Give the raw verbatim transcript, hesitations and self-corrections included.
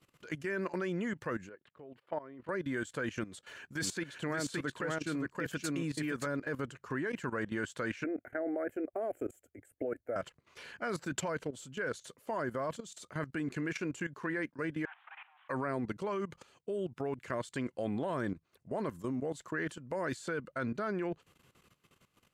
again on a new project called Five Radio Stations. This seeks to this answer, seeks the, question, to answer the question, if it's easier if it's than ever to create a radio station, how might an artist exploit that? As the title suggests, five artists have been commissioned to create radio around the globe, all broadcasting online. One of them was created by Seb and Daniel,